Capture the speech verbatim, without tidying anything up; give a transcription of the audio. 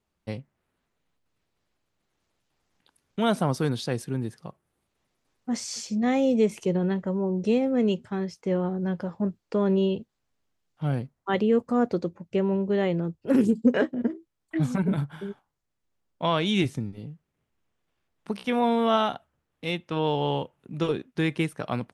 え、モナさんはそういうのしたりするんですか？まあ、しないですけど、なんかもうゲームに関しては、なんか本当にはい。マリオカートとポケモンぐらいのああ、いいですね。ポケモンは、えっと、ど、どういう系ですか？あの、